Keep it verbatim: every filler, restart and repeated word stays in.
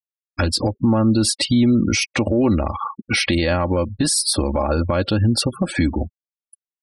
Als Obmann des Team Stronach stehe er aber bis zur Wahl weiterhin zur Verfügung.